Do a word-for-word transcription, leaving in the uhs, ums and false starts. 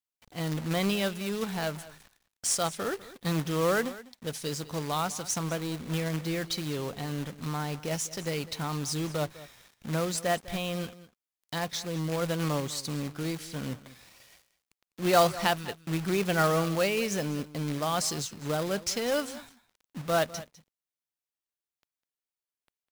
And many of you have suffered, endured the physical loss of somebody near and dear to you. And my guest today, Tom Zuba, knows that pain actually more than most. And grief, and we all have it, we grieve in our own ways, and, and loss is relative, but